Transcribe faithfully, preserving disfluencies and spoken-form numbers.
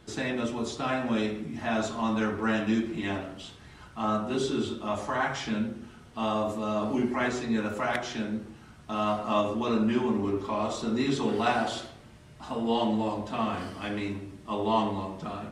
The same as what Steinway has on their brand new pianos. Uh, this is a fraction of, uh, we're pricing it a fraction uh, of what a new one would cost, and these will last a long, long time. I mean, a long, long time.